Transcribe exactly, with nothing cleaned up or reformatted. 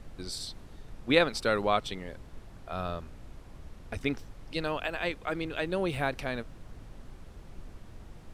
is we haven't started watching it. Um, I think, you know, and I, I mean, I know we had kind of